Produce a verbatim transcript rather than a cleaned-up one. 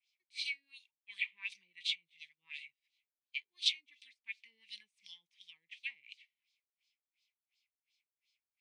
If you or have made a change in your life, it will change your perspective in a small to large way.